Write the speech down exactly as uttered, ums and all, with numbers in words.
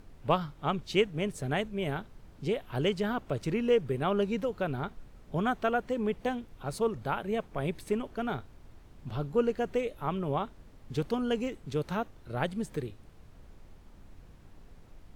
ᱵᱟᱦ, ᱟᱢ ᱪᱮᱫ ᱢᱮᱱ ᱥᱟᱱᱟᱭᱮᱫ ᱢᱮᱭᱟ ᱡᱮ ᱟᱞᱮ ᱡᱟᱦᱟᱸ ᱯᱟᱹᱪᱨᱤ ᱞᱮ ᱵᱮᱱᱟᱣ ᱞᱟᱹᱜᱤᱫᱚᱜ ᱠᱟᱱᱟ ᱚᱱᱟ ᱛᱟᱞᱟᱛᱮ ᱢᱤᱫᱴᱟᱝ ᱟᱥᱚᱞ ᱫᱟᱜ ᱨᱮᱭᱟᱜ ᱯᱟᱭᱤᱯ ᱥᱮᱱᱚᱜ ᱠᱟᱱᱟ ? ᱵᱷᱟᱜᱽᱜᱚ ᱞᱮᱠᱟᱛᱮ ᱟᱢ ᱱᱚᱶᱟ ᱡᱚᱛᱚᱱ ᱞᱟᱹᱜᱤᱫ ᱡᱚᱛᱷᱟᱛ ᱨᱟᱡᱽᱢᱤᱥᱛᱨᱤ ᱾